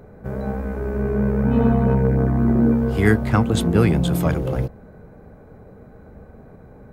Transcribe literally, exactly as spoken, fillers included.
Here, countless millions of phytoplankton